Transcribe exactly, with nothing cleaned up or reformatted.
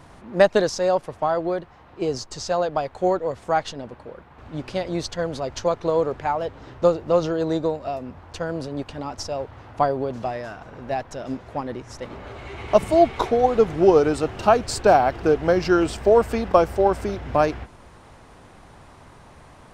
method of sale for firewood is to sell it by a cord or a fraction of a cord. You can't use terms like truckload or pallet. Those, those are illegal um, terms, and you cannot sell firewood by uh, that um, quantity statement. A full cord of wood is a tight stack that measures four feet by four feet by